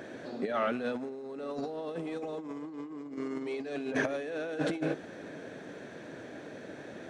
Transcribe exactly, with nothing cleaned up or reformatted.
يعلمون ظاهرا من الحياة